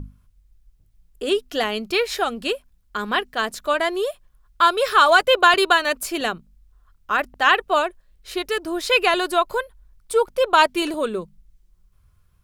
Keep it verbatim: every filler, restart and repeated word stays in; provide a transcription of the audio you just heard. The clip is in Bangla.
এই ক্লায়েন্টের সঙ্গে আমার কাজ করা নিয়ে আমি হাওয়াতে বাড়ি বানাচ্ছিলাম, আর তারপর সেটা ধসে গেল যখন চুক্তি বাতিল হল।